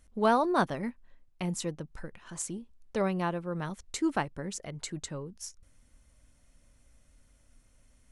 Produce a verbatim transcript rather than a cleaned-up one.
"Well, mother," answered the pert hussy, throwing out of her mouth two vipers and two toads.